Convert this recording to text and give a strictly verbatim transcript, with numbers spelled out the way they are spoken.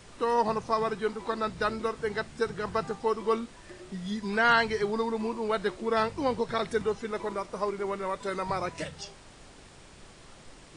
to hono fawara jonde ko nan dandorde gatten gam batte fodugol naange e wulawulo muɗum wadde courant ɗum on ko kalten do filla ko darta hawride wonde watta na mara kecce